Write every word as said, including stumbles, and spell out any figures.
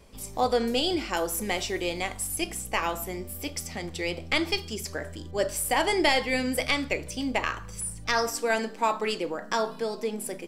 while the main house measured in at six thousand six hundred fifty square feet, with seven bedrooms and thirteen baths. Elsewhere on the property, there were outbuildings like a